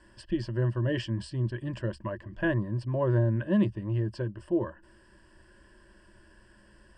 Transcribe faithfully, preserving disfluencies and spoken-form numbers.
This piece of information seemed to interest my companions more than anything he had said before.